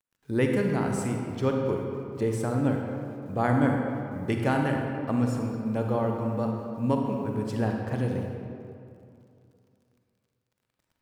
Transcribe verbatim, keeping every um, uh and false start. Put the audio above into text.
ꯂꯩꯀꯪꯅꯥ ꯑꯁꯤ ꯖꯣꯙꯄꯨꯔ, ꯖꯢꯁꯜꯃꯔ, ꯕꯥꯔꯃꯔ, ꯕꯤꯀꯥꯅꯦꯔ ꯑꯃꯁꯨꯡ ꯅꯥꯒꯥꯎꯔꯒꯨꯝꯕ ꯃꯄꯨꯡ ꯑꯣꯏꯕ ꯖꯤꯂꯥ ꯈꯔ ꯂꯩ꯫